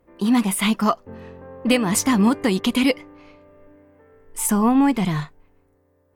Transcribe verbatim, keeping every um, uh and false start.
今が最高。でも明日はもっとイケてる。そう思えたら